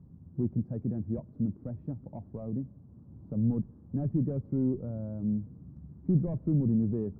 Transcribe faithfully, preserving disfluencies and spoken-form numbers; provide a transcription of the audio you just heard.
we can take it down to the optimum pressure for off-roading. So mud. Now if you go through, um, if you drive through mud in your vehicle,